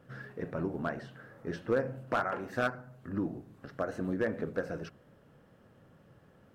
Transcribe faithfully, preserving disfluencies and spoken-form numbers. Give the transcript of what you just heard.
e para Lugo máis. Isto é paralizar Lugo. Nos parece moi ben que empeza a